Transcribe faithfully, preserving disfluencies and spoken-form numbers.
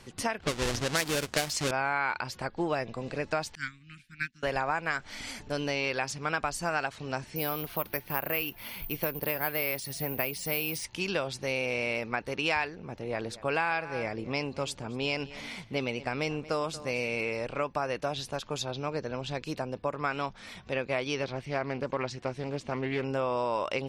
El charco, que desde Mallorca se va hasta Cuba, en concreto hasta un orfanato de La Habana, donde la semana pasada la Fundación Forteza Rey hizo entrega de sesenta y seis kilos de material, material escolar, de alimentos también, de medicamentos, de ropa, de todas estas cosas, ¿no?, que tenemos aquí tan de por mano, pero que allí, desgraciadamente, por la situación que están viviendo en